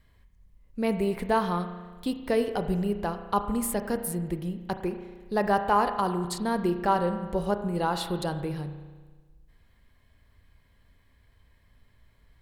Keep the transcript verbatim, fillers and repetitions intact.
ਮੈਂ ਦੇਖਦਾ ਹਾਂ ਕੀ ਕਈ ਅਭਿਨੇਤਾ ਆਪਣੀ ਸਖ਼ਤ ਜ਼ਿੰਦਗੀ ਅਤੇ ਲਗਾਤਾਰ ਆਲੋਚਨਾ ਦੇ ਕਾਰਨ ਬਹੁਤ ਨਿਰਾਸ਼ ਹੋ ਜਾਂਦੇ ਹਨ।